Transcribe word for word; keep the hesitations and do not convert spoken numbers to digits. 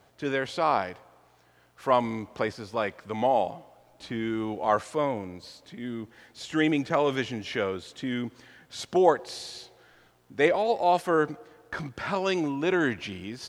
to their side, from places like the mall, to our phones, to streaming television shows, to sports. They all offer compelling liturgies